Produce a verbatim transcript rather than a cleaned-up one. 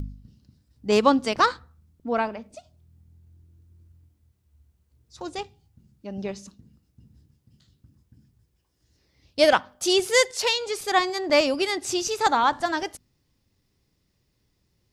네 번째가 뭐라 그랬지? 소재, 연결성. 얘들아, this changes라 했는데 여기는 지시사 나왔잖아, 그치?